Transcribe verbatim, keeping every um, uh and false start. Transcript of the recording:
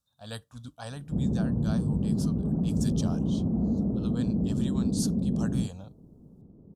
I like to do, I like to be that guy who takes up takes the charge. मतलब when everyone सबकी फट गई है ना